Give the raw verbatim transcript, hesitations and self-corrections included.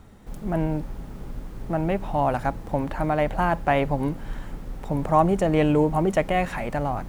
มันมันไม่พอหรอกครับผมทำอะไรพลาดไปผมผมพร้อมที่จะเรียนรู้พร้อมที่จะแก้ไขตลอด